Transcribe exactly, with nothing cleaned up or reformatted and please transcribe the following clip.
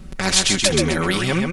asked you to marry him?